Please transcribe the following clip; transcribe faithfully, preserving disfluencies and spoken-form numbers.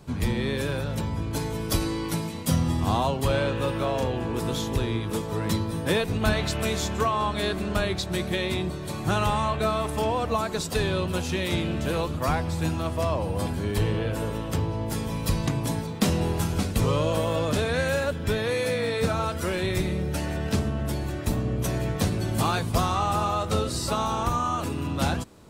Here, I'll wear the gold with the sleeve of green. It makes me strong, it makes me keen, and I'll go forward like a steel machine till cracks in the foe appear. Could it be a dream? My father's son.